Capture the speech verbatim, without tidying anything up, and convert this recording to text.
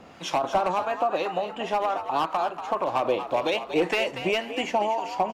সরকার হবে, তবে মন্ত্রিসভার আকার ছোট হবে। তবে এতে বিএনপি সহ